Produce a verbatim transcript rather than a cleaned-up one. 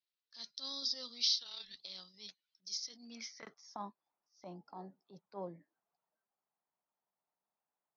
quatorze rue Charles Hervé, dix-sept mille sept cent cinquante Étaules